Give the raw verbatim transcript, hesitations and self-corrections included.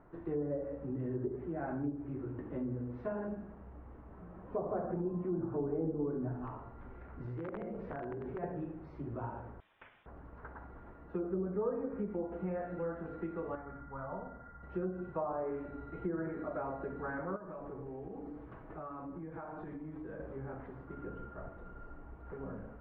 Ja, niet het en het zijn. Papa niet doen horen door na af. Zij zal het sibar. So the majority of people can't learn to speak a language well just by hearing about the grammar, about the rules. Um, you have to use it. You have to speak it to practice, to learn it.